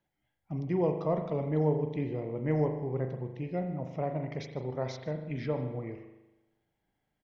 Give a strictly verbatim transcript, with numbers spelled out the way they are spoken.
Em diu el cor que la meua botiga, la meua pobreta botiga, naufraga en aquesta borrasca i jo em muir.